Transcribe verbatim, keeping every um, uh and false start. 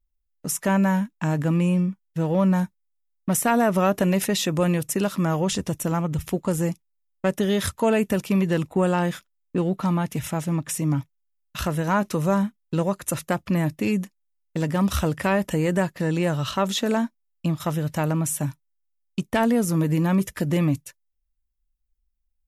טוסקנה, האגמים, ורונה, מסע להעברת הנפש שבו אני אוציא לך מהראש את הצלם הדפוק הזה, ואת תראי איך כל האיטלקים ידלקו עלייך, ויראו כמה את יפה ומקסימה. החברה הטובה לא רק צפתה פני עתיד, אלא גם חלקה את הידע הכללי הרחב שלה עם חברתה למסע. איטליה זו מדינה מתקדמת.